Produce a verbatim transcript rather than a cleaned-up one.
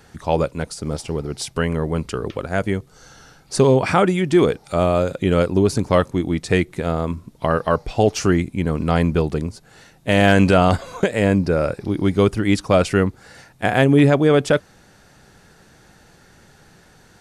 You call that next semester, whether it's spring or winter or what have you. So how do you do it? Uh, you know, at Lewis and Clark, we, we take um, our, our paltry, you know, nine buildings, and uh, and uh, we, we go through each classroom, and we have we have a check.